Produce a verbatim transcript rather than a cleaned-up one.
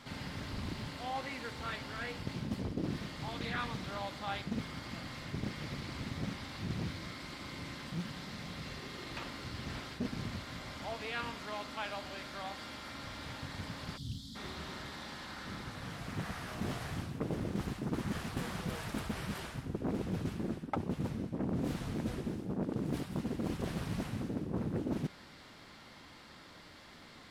All these are tight, right? All the Allens are all tight. All the Allens are all tight all the way across.